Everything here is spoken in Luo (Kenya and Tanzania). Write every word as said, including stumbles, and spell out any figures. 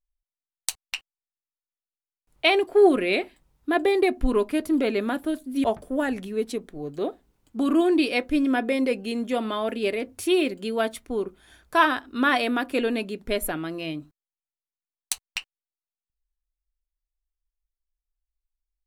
En kure ma bende pur oket mbele mathoth ji okwal gi weche puodho? Burundi e piny ma bende gin joma oriere tir gi wach pur ka ma ema kelo negi pesa mang'eny.